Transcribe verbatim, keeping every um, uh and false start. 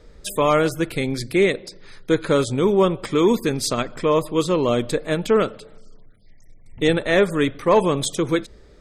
as far as the king's gate, because no one clothed in sackcloth was allowed to enter it. In every province to which